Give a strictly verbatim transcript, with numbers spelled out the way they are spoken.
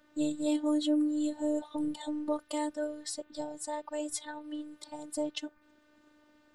爺爺好鍾意去紅磡獲嘉道食油炸鬼炒麵艇仔粥